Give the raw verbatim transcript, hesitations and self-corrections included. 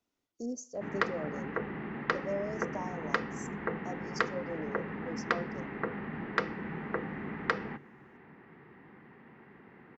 East of the Jordan, the various dialects of East Jordanian were spoken.